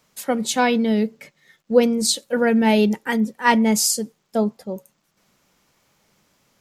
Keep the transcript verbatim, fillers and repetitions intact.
from Chinook winds remain anecdotal.